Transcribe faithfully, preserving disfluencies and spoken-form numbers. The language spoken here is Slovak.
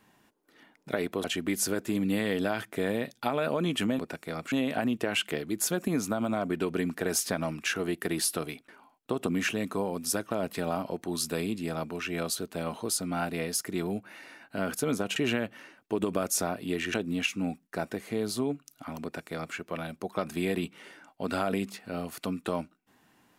Drahí poslucháči, byť svätým nie je ľahké, ale o nič menej také lepšie. Nie je ani ťažké. Byť svätým znamená byť dobrým kresťanom, čovi Kristovi. Toto myšlienko od zakladateľa Opus Dei, diela Božieho svätého Jose Mária Escrivu, chceme začať, že podobať sa Ježiša. Dnešnú katechézu, alebo také lepšie povedané poklad viery, odhaliť v tomto